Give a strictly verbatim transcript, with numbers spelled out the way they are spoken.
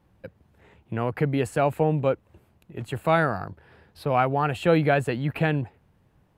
You know, it could be a cell phone, but it's your firearm. So I want to show you guys that you can